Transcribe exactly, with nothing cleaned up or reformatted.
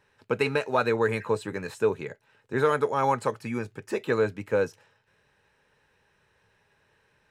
but they met while they were here in Costa Rica and they're still here. The reason why I want to talk to you in particular is because